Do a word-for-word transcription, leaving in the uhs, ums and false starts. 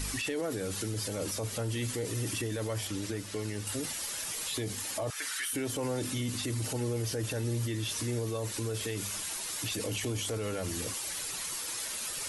bir şey var ya, mesela satrancı ilk şeyle başlıyorsun, zevkle oynuyorsun. İşte artık bir süre sonra iyi şey bu konuda mesela kendimi geliştireyim adı altında şey işte açılışlar öğrenme.